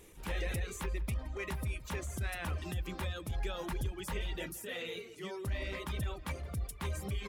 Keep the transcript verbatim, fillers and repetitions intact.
Dance to the beat with a future sound. And everywhere we go, we always hear them say, you're ready, you know. It's me,